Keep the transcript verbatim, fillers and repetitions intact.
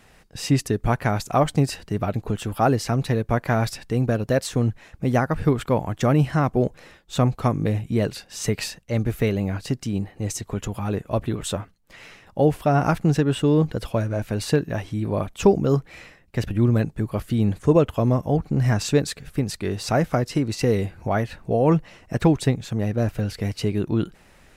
Sidste podcast afsnit, det var den kulturelle samtale podcast Dingbat og Datsun med Jakob Høvsgaard og Johnny Harbo, som kom med i alt seks anbefalinger til dine næste kulturelle oplevelser. Og fra aftenens episode, der tror jeg i hvert fald selv, jeg hiver to med. Kasper Hjulmand biografien Fodbolddrømmer og den her svensk-finske sci-fi tv-serie White Wall er to ting, som jeg i hvert fald skal have tjekket ud.